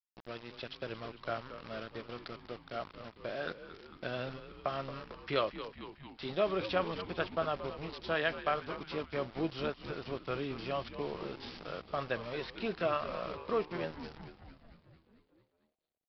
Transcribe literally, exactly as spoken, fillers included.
dwadzieścia cztery małpka radiowrot kropka p l. Pan Piotr. Dzień dobry, chciałbym spytać pana burmistrza, jak bardzo ucierpiał budżet Złotoryi w związku z pandemią. Jest kilka próśb, więc